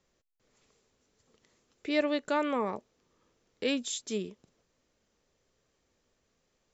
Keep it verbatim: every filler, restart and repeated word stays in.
первый канал эйч ди